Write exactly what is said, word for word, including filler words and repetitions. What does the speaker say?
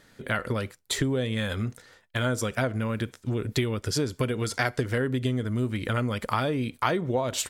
at like two a.m. and I was like, I have no idea what this is, but it was at the very beginning of the movie, and I'm like, I I watched